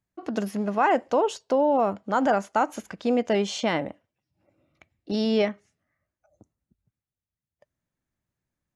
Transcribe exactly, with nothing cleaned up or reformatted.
подразумевает то, что надо расстаться с какими-то вещами. И